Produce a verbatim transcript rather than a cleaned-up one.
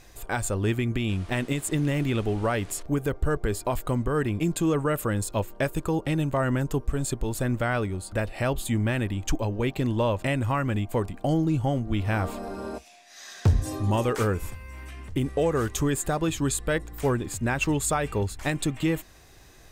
as a living being and its inalienable rights, with the purpose of converting into a reference of ethical and environmental principles and values that helps humanity to awaken love and harmony for the only home we have, Mother Earth. In order to establish respect for its natural cycles and to give